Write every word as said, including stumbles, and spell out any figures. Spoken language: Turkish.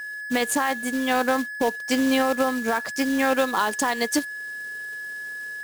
Metal dinliyorum, pop dinliyorum, rock dinliyorum, alternatif